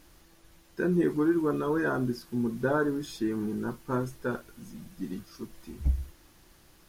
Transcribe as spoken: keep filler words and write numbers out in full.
Peter Ntigurirwa nawe yambitswe umudali w'ishimwe na Pastor Zigirinshuti.